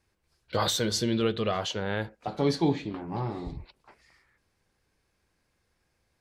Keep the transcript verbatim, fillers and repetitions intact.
Já si myslím, Jindro, to dáš, ne? Tak to vyzkoušíme, no.